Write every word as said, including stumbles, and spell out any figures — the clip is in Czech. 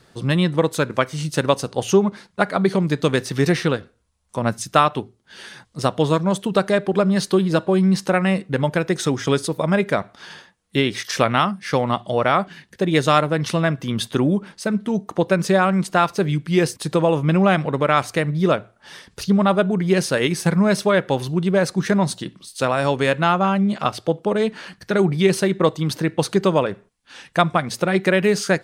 změnit v roce dva tisíce dvacet osm, tak abychom tyto věci vyřešili. Konec citátu. Za pozornost tu také podle mě stojí zapojení strany Democratic Socialists of America. Jejich člena, Shawna Orra, který je zároveň členem Teamsterů, jsem tu k potenciální stávce v U P S citoval v minulém odborářském díle. Přímo na webu D S A shrnuje svoje povzbudivé zkušenosti z celého vyjednávání a z podpory, kterou D S A pro Teamstery poskytovali. Kampaň Strike Ready se